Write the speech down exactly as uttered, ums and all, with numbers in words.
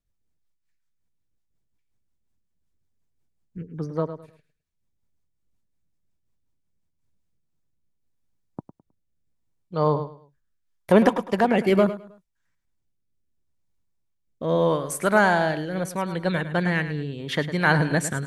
بالظبط. اه. طب انت كنت جامعة ايه بقى؟ اه، اصل انا اللي انا بسمعه ان جامعة بنها يعني شادين على الناس.